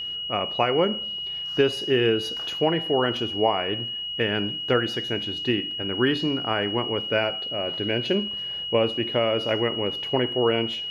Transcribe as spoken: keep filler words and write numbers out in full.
uh, plywood. This is twenty-four inches wide and thirty-six inches deep. And the reason I went with that uh, dimension was because I went with twenty-four inch